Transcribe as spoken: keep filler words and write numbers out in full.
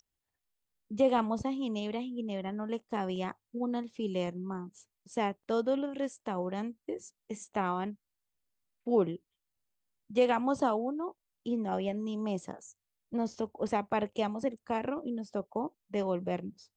Llegamos a Ginebra, y en Ginebra no le cabía un alfiler más. O sea, todos los restaurantes estaban full. Llegamos a uno y no habían ni mesas. Nos tocó, o sea, parqueamos el carro y nos tocó devolvernos.